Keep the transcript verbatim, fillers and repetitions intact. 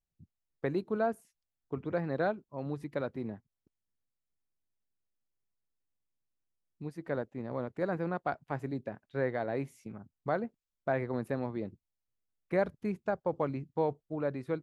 ¿Películas, cultura general o música latina? Música latina. Bueno, te voy a lanzar una pa- facilita, regaladísima, ¿vale? Para que comencemos bien. ¿Qué artista populi- popularizó el